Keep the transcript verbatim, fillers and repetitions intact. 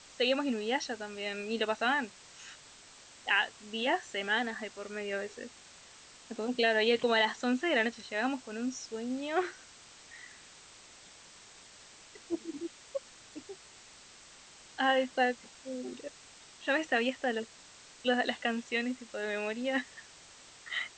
seguíamos en Inuyasha también, y lo pasaban a días, semanas de por medio a veces. Entonces, claro, ayer como a las once de la noche llegamos con un sueño. Ay, Sakura. Ya me sabía hasta los, los- las canciones tipo de memoria.